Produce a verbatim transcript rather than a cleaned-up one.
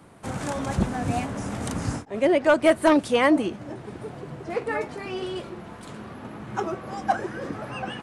don't know much about accents. I'm gonna go get some candy. Trick or treat!